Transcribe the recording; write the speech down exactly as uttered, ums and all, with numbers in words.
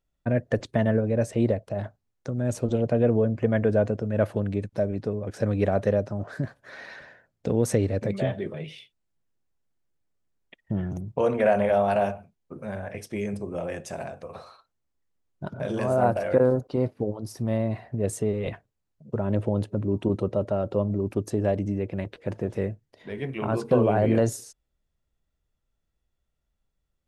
हमारा touch panel वगैरह सही रहता है। तो मैं सोच रहा था अगर वो इम्प्लीमेंट हो जाता तो मेरा फ़ोन गिरता भी, तो अक्सर मैं गिराते रहता हूँ। तो वो सही रहता क्यों। मैं भी भाई, हम्म। फोन गिराने का हमारा एक्सपीरियंस बहुत ज्यादा ही अच्छा रहा, तो हाँ, लेट्स और नॉट डाइवर्ट। आजकल के फ़ोन्स में जैसे पुराने फ़ोन्स में ब्लूटूथ होता था तो हम ब्लूटूथ से सारी चीज़ें कनेक्ट करते थे। लेकिन ब्लूटूथ तो आजकल अभी भी है। वायरलेस